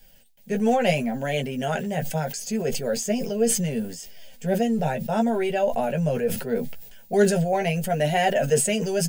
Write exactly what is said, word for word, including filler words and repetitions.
Good morning, I'm Randy Naughton at Fox two with your Saint Louis news, driven by Bomarito Automotive Group. Words of warning from the head of the Saint Louis